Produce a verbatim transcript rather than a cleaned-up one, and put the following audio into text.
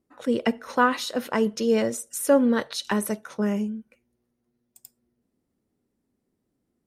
A clash of ideas so much as a clang.